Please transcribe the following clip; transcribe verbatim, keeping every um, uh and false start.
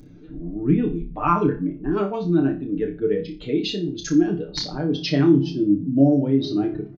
it really bothered me. Now, it wasn't that I didn't get a good education. It was tremendous. I was challenged in more ways than I could